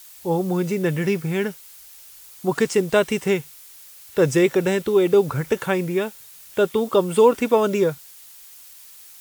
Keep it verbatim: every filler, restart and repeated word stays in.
ओ मुंहिंजी नंढिड़ी भेण, मूंखे चिंता थी थिए त जेकॾहिं तूं एॾो घटि खाईंदीअं त तूं कमज़ोर थी पवंदीअ।